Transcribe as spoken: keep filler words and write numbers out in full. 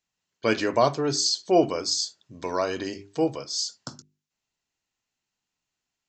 Plagiobathris fulvus, variety fulvus.